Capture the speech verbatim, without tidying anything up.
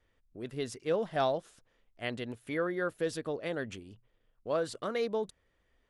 with his ill health and inferior physical energy, was unable to